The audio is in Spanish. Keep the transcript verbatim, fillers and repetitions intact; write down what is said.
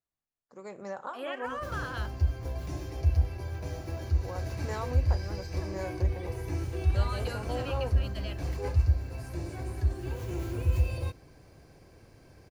Creo que me da... Ah, ¡era no, no, Roma! No. Me daba muy español, no sé, me daba muy español. No, yo sabía que soy italiano.